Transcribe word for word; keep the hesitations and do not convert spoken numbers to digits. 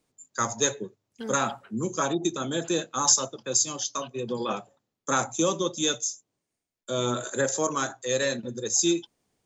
ka vdekur. Pra, nuk arriti ta merrte as atë pension shtatëdhjetë dollar. Pra, kjo do të jetë uh, reforma e re në drejtësi